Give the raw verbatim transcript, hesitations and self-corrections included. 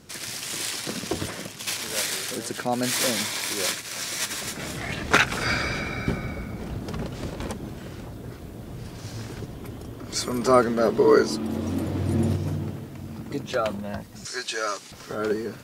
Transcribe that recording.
It's a common thing. Yeah. That's what I'm talking about, boys. Good job, Max. Good job. Proud of you.